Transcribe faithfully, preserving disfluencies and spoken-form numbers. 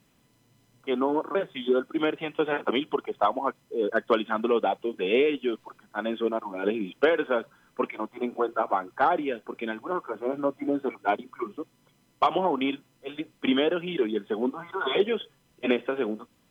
que no recibió el primer ciento sesenta mil porque estábamos eh, actualizando los datos de ellos, porque están en zonas rurales y dispersas, porque no tienen cuentas bancarias, porque en algunas ocasiones no tienen celular incluso. Vamos a unir el primer giro y el segundo giro de ellos en esta segunda